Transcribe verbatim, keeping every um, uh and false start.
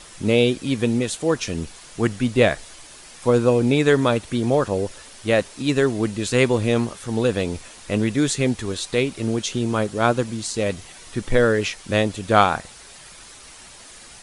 nay, even misfortune, would be death. For though neither might be mortal, yet either would disable him from living, and reduce him to a state in which he might rather be said to perish than to die.